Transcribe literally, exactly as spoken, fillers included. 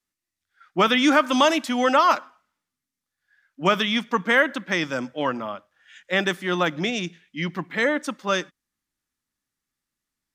whether you have the money to or not, whether you've prepared to pay them or not. And if you're like me, you prepare to play,